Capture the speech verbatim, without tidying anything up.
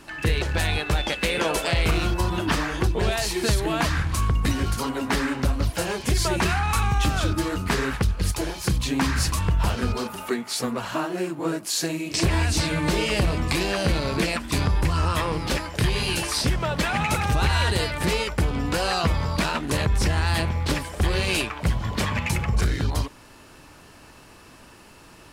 They banging like an eight oh eight. What? Say what? Be a twenty million dollar fantasy. Treat you real good, expensive jeans. Hollywood freaks on the Hollywood scene. Got you real good if you want the peace. Funny people know I'm that type of freak.